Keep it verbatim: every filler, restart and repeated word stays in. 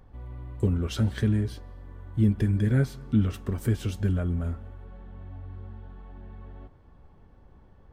con los ángeles y entenderás los procesos del alma.